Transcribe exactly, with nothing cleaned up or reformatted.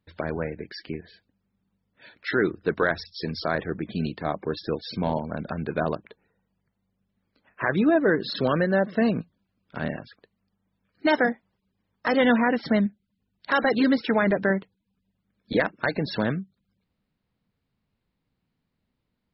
by way of excuse. True, the breasts inside her bikini top were still small and undeveloped. "Have you ever swum in that thing?" I asked. "Never. I don't know how to swim. How about you, Mister Wind-Up Bird?" "Yeah, I can swim."